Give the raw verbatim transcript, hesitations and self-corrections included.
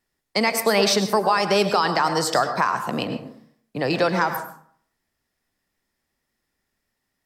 an explanation for why they've gone down this dark path. I mean, you know, you don't have